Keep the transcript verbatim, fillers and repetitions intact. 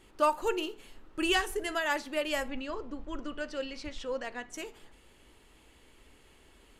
তখনই প্রিয়া cinema Rashbehari avenue দুপুর দুটো চল্লিশের শো দেখাচ্ছে।